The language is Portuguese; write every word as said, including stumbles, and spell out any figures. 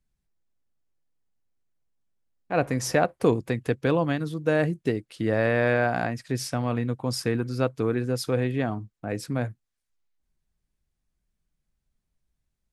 Cara, tem que ser ator, tem que ter pelo menos o D R T, que é a inscrição ali no Conselho dos Atores da sua região. É isso mesmo.